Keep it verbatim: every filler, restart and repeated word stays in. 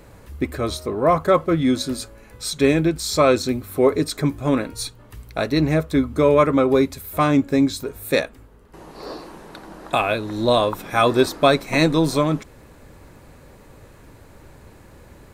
because the Rockup uses standard sizing for its components. I didn't have to go out of my way to find things that fit. I love how this bike handles on